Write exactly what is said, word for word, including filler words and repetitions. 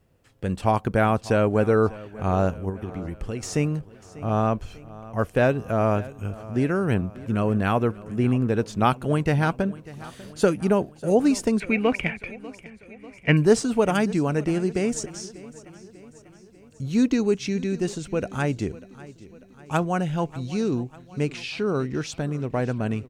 been talk about uh, whether uh, we're going to be replacing uh, our Fed uh, leader, and you know now they're leaning that it's not going to happen. So you know all these things we look at, and this is what I do on a daily basis. You do what you do. This is what I do. I want to help you make sure you're spending the right amount of money